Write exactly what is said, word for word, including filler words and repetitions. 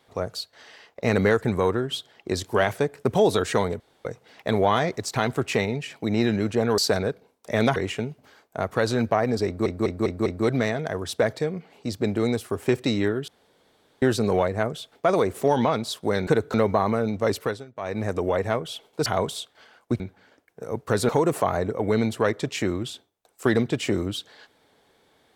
complex. And American voters is graphic. The polls are showing it. And why? It's time for change. We need a new general Senate and the nation. Uh, President Biden is a good, good, good, good, good man. I respect him. He's been doing this for fifty years. Years in the White House. By the way, four months when Obama and Vice President Biden had the White House, this House, we uh, President codified a women's right to choose, freedom to choose.